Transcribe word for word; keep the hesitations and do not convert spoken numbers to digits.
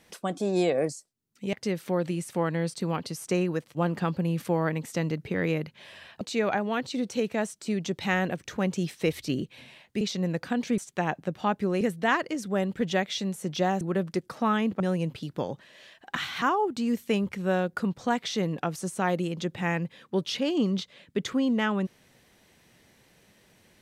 twenty years. Active for these foreigners to want to stay with one company for an extended period. Gio, I want you to take us to Japan of twenty fifty. In the country that the population, because that is when projections suggest would have declined by a million people. How do you think the complexion of society in Japan will change between now and